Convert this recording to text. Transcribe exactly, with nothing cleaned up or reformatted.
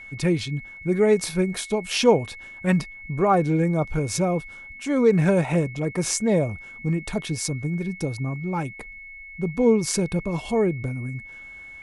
mutation, the great Sphinx stopped short, and, bridling up herself, drew in her head like a snail when it touches something that it does not like. The bull set up a horrid bellowing,